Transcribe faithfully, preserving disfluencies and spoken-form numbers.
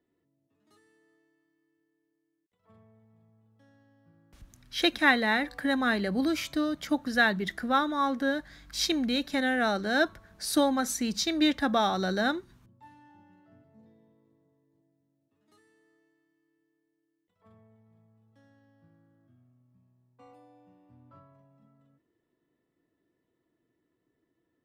Şekerler kremayla buluştu. Çok güzel bir kıvam aldı. Şimdi kenara alıp soğuması için bir tabağa alalım.